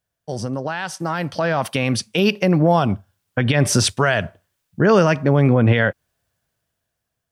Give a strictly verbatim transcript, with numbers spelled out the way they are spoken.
In the last nine playoff games, eight and one against the spread. Really like New England here.